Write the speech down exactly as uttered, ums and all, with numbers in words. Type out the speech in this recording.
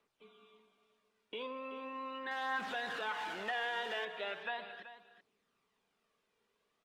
إنا فتحنا لك فتحا